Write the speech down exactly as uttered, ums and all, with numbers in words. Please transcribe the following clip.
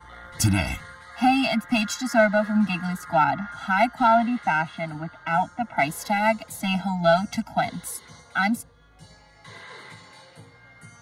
today. Hey, it's Paige DeSorbo from Giggly Squad. High quality fashion without the price tag. Say hello to Quince. I'm